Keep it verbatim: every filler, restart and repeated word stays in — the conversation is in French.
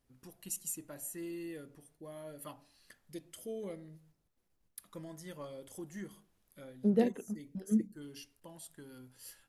pour qu'est-ce qui s'est passé, euh, pourquoi, enfin, d'être trop, euh, comment dire, euh, trop dur. Euh, l'idée, D'accord. c'est, c'est Mhm. que je pense que